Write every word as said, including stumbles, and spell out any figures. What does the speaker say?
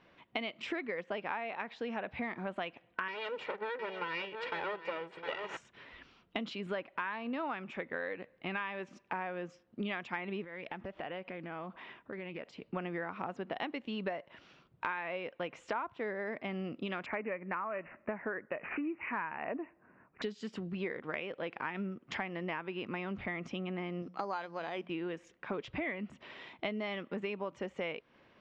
And it triggers, like I actually had a parent who was like, I am triggered when my child does this. And she's like, I know I'm triggered. And I was, I was, you know, trying to be very empathetic. I know we're going to get to one of your ahas with the empathy, but I like stopped her and, you know, tried to acknowledge the hurt that she's had, which is just weird, right? Like I'm trying to navigate my own parenting. And then a lot of what I do is coach parents, and then was able to say,